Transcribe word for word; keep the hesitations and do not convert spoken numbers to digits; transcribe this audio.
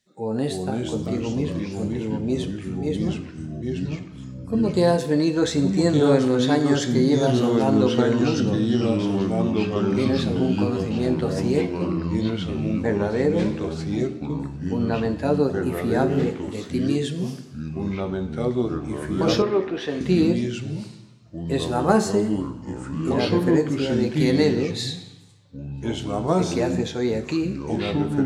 honesta, honesta contigo mismo y contigo mismo, mismo, mismo. ¿Cómo te has venido sintiendo en los años que llevas andando por el mundo? ¿Tienes algún conocimiento cierto, verdadero, fundamentado y fiable de ti mismo? ¿O solo tu sentir es la base y la referencia de quién eres, de qué haces hoy aquí,